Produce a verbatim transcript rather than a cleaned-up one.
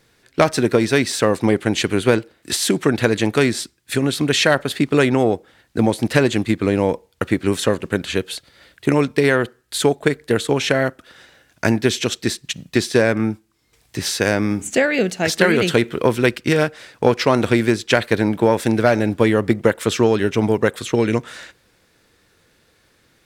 Lots of the guys I served my apprenticeship as well, super intelligent guys. If you know, some of the sharpest people I know, the most intelligent people I know are people who've served apprenticeships. Do you know, they are so quick, they're so sharp, and there's just this this um this um stereotype stereotype really. Of like, yeah, oh, throw on the high-vis jacket and go off in the van and buy your big breakfast roll, your jumbo breakfast roll, you know.